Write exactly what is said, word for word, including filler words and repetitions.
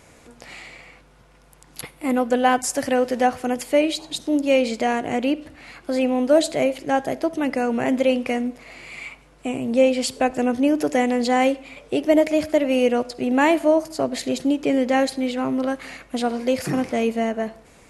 En op de laatste grote dag van het feest stond Jezus daar en riep: als iemand dorst heeft, laat hij tot mij komen en drinken. En Jezus sprak dan opnieuw tot hen en zei: ik ben het licht der wereld. Wie mij volgt zal beslist niet in de duisternis wandelen, maar zal het licht van het leven hebben.